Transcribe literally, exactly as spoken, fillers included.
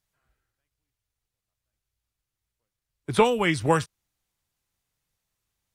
It's always worse.